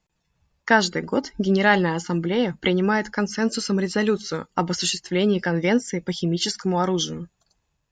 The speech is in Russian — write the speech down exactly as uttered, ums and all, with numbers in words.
Каждый год Генеральная Ассамблея принимает консенсусом резолюцию об осуществлении Конвенции по химическому оружию.